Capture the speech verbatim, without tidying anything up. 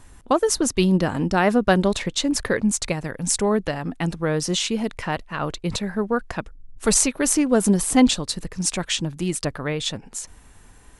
While this was being done, Diva bundled her chintz curtains together and stored them and the roses she had cut out into her work cupboard, for secrecy was an essential to the construction of these decorations.